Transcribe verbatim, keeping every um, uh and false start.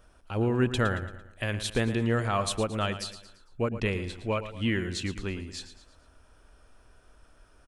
I will return, and spend in your house what nights, what days, what years you please.